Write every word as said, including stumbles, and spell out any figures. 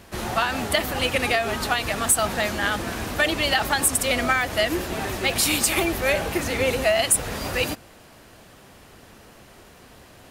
But I'm definitely going to go and try and get myself home now. For anybody that fancies doing a marathon, make sure you train for it because it really hurts. But if